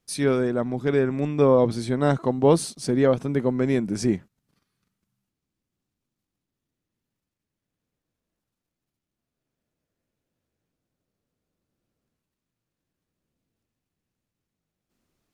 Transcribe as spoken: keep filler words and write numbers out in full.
de las mujeres del mundo obsesionadas con vos sería bastante conveniente, sí.